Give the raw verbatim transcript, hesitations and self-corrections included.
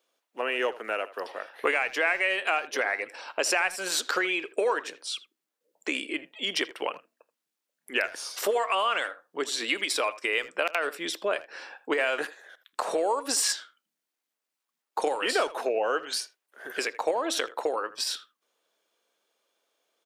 Let me open that up real quick. We got Dragon, uh, Dragon, Assassin's Creed Origins, the Egypt one. Yes. For Honor, which is a Ubisoft game that I refuse to play. We have Corvs. Corvs. You know Corvs. Is it Chorus or Corvs?